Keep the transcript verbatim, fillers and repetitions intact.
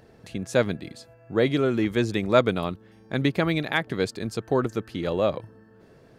nineteen seventies, regularly visiting Lebanon and becoming an activist in support of the P L O.